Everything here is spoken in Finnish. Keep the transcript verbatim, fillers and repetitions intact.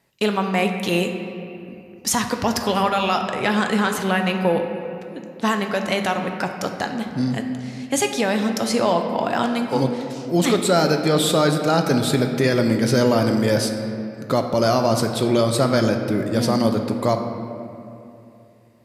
ilman meikkiä sähköpotkulaudalla ja ihan sillain niin kuin, vähän niin kuin, että ei tarvitse katsoa tänne. Mm. Et, ja sekin on ihan tosi ok. Ja on niin kuin, mut uskot sä, että jos sä olisit lähtenyt sille tielle, minkä sellainen mies kappale avasi, että sulle on sävelletty ja sanotettu kappale,